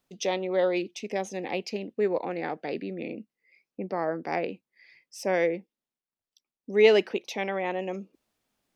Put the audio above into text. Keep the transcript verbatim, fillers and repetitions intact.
January two thousand eighteen, we were on our baby moon in Byron Bay. So really quick turnaround, and I'm